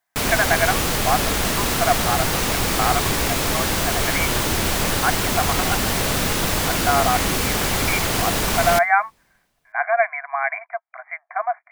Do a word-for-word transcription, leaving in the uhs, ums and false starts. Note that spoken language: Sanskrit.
ఇక్కడ నగరం స్వాతంత్రోత్తర భారతదేశం ప్రారంభించిన నగరే अन्यतमः अन्ताराष्ट्रीयवास्तुकलायां नगरनिर्माणे च प्रसिद्धमस्ति।